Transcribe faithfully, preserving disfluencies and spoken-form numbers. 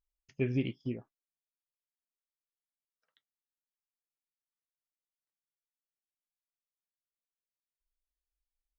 estés dirigido.